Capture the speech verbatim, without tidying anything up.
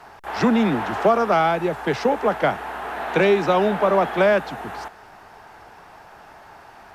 Juninho, de fora da área, fechou o placar. três a um para o Atlético.